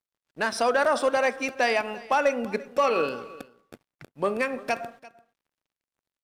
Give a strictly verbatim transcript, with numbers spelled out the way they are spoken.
Nah, saudara-saudara kita yang paling getol mengangkat